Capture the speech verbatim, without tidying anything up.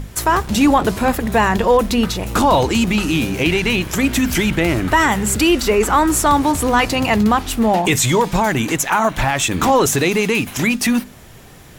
Do you want the perfect band or D J? Call E B E eight eight eight, three two three, band. Bands, D Js, ensembles, lighting, and much more. It's your party. It's our passion. Call us at eight eight eight, three two three